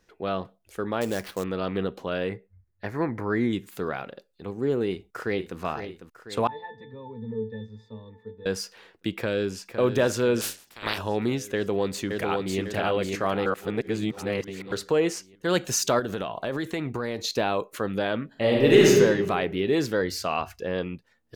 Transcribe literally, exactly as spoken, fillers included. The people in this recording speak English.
Well, for my next one that I'm going to play, everyone breathe throughout it. It'll really create the vibe. Create so I had to go with an ODESZA song for this because ODESZA's my homies. They're the ones who they're got me into electronic from the Gazook's name in the first place. They're like the start of it all. Everything branched out from them, and it is very vibey. It is very soft, and